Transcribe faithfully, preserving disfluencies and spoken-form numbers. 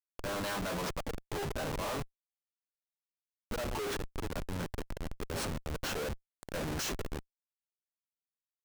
nyelven most október van, de akkor is tudnak mindenki a sört,